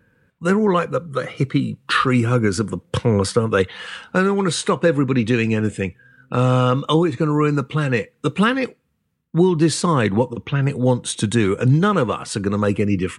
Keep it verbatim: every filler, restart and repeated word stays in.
They're all like the, the hippie tree huggers of the past, aren't they? And they want to stop everybody doing anything. Um, oh, it's going to ruin the planet. The planet will decide what the planet wants to do, and none of us are going to make any difference.